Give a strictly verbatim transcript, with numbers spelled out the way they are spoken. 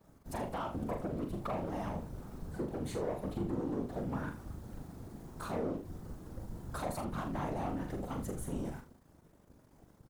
สายตาผมก็คงไปที่กล้องแล้วคือผมเชื่อว่าคนที่ดูอยู่ผมมาเขาเขาสัมผัสได้แล้วนะถึงความเซ็กซี่อะ